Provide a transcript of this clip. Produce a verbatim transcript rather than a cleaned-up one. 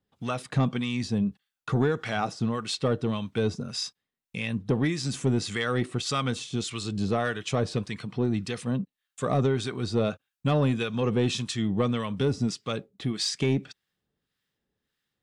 left companies and career paths in order to start their own business. And the reasons for this vary. For some, it just was a desire to try something completely different. For others, it was uh, not only the motivation to run their own business, but to escape